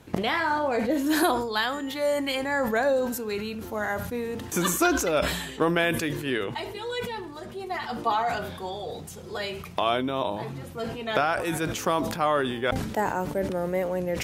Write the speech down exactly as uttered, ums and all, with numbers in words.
Now we're just lounging in our robes waiting for our food. This is such a romantic view. I feel like I'm looking at a bar of gold. Like I know. I'm just looking at that is a Trump Tower you got. That awkward moment when you're